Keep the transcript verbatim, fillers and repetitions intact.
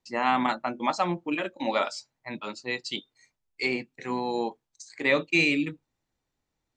ya ma- tanto masa muscular como grasa. Entonces, sí. Eh, pero creo que él